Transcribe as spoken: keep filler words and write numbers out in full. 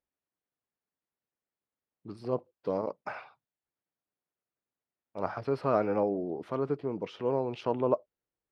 بالضبط آه. أنا حاسسها يعني لو فلتت من برشلونة وإن شاء الله لأ،